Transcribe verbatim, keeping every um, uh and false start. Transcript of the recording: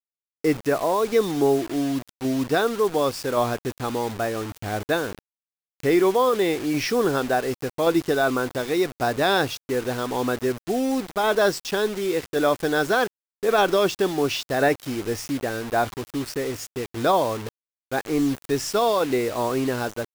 ادعای موعود بودن رو با صراحت تمام بیان کردن. پیروان ایشون هم در احتفالی که در منطقه بدشت گرد هم آمده بود، بعد از چندی اختلاف نظر به برداشت مشترکی رسیدند در خصوص استقلال و انفصال آیین حضرت